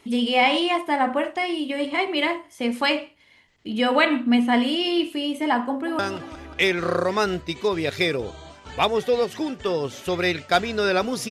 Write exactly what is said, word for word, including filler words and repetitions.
Llegué ahí hasta la puerta y yo dije, ay, mira, se fue. Y yo, bueno, me salí y fui, hice la compra y... El romántico viajero. Vamos todos juntos sobre el camino de la música.